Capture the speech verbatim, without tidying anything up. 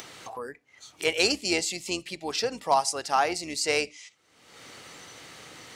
awkward. In atheists, you think people shouldn't proselytize, and you say,